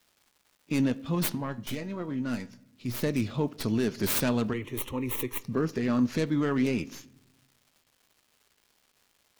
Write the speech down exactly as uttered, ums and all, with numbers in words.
In a post marked January ninth, he said he hoped to live to celebrate his twenty-sixth birthday on February eighth.